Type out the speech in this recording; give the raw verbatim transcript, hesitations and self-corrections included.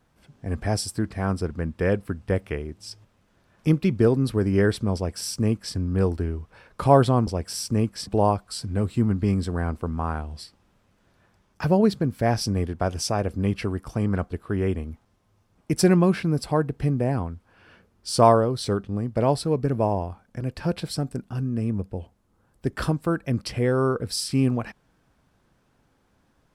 and it passes through towns that have been dead for decades. Empty buildings where the air smells like snakes and mildew, cars on like snakes, blocks, and no human beings around for miles. I've always been fascinated by the sight of nature reclaiming up to creating. It's an emotion that's hard to pin down. Sorrow, certainly, but also a bit of awe, and a touch of something unnameable. The comfort and terror of seeing what